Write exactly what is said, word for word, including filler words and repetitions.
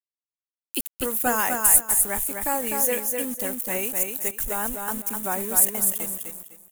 It provides a graphical user interface to the Clam antivirus engine.